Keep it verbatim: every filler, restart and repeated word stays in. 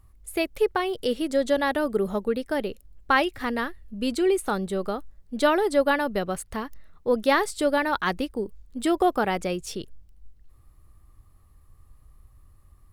ସେଥିପାଇଁ ଏହି ଯୋଜନାର ଗୃହଗୁଡ଼ିକରେ ପାଇଖାନା, ବିଜୁଳି ସଂଯୋଗ, ଜଳ ଯୋଗାଣ ବ୍ୟବସ୍ଥା ଓ ଗ୍ୟାସ୍ ଯୋଗାଣ ଆଦିକୁ ଯୋଗ କରାଯାଇଛି ।